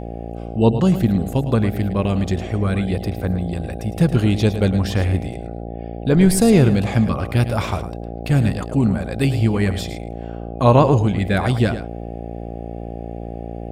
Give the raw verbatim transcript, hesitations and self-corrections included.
والضيف المفضل في البرامج الحوارية الفنية التي تبغي جذب المشاهدين. لم يساير ملحم بركات أحد، كان يقول ما لديه ويمشي. آراؤه الإذاعية